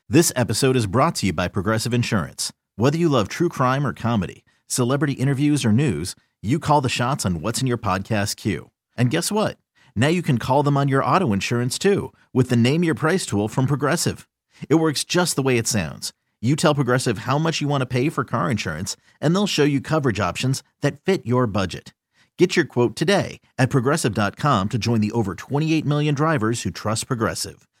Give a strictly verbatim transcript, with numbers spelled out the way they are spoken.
This episode is brought to you by Progressive Insurance. Whether you love true crime or comedy, celebrity interviews or news, you call the shots on what's in your podcast queue. And guess what? Now you can call them on your auto insurance too with the Name Your Price tool from Progressive. It works just the way it sounds. You tell Progressive how much you want to pay for car insurance, and they'll show you coverage options that fit your budget. Get your quote today at Progressive dot com to join the over twenty-eight million drivers who trust Progressive.